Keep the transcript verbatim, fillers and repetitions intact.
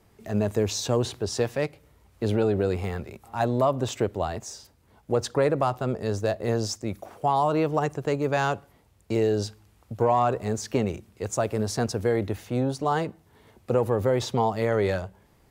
and that they're so specific is really, really handy. I love the strip lights. What's great about them is that is the quality of light that they give out is broad and skinny. It's like, in a sense, a very diffused light, but over a very small area,